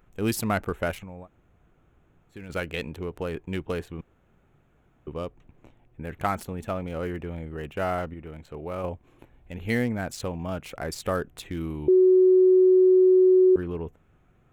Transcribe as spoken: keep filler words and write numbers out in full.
at least in my professional life. As soon as I get into a place, new place, we move up, and they're constantly telling me, oh, you're doing a great job, you're doing so well. And hearing that so much, I start to every little